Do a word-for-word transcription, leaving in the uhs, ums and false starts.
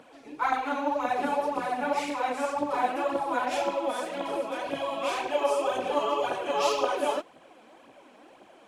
I know, I know, I know, I know, I know, I know, I know, I know, I know, I know, I know, I know.